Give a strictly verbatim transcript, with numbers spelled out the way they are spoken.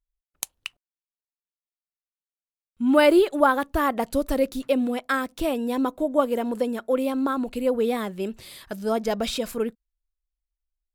Mweri wa gatandatũ tarĩki ĩmwe a Kenya makũngũagĩra mũthenya ũrĩa mamũkĩrire wĩyathi thutha wa njamba cia bũrũri